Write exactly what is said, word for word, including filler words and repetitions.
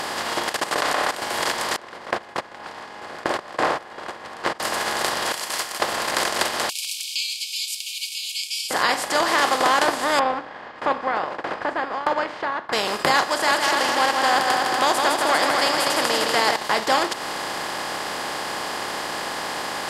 I still have a lot of room for growth because I'm always shopping. That was actually one of the most important things to me, that I don't